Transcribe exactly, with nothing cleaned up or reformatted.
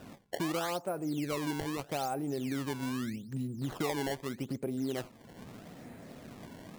curata dei livelli maniacali nell'uso di, di, di suoni molto ripetitivi prima.